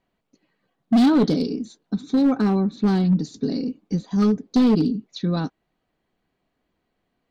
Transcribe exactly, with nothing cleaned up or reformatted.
Nowadays, a four-hour flying display is held daily throughout